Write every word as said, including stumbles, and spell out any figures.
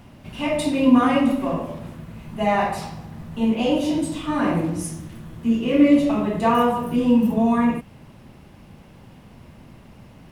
kept me mindful that in ancient times, the image of a dove being born